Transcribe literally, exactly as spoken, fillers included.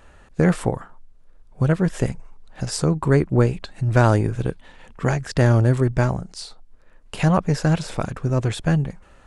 Therefore, whatever thing has so great weight and value that it drags down every balance cannot be satisfied with other spending.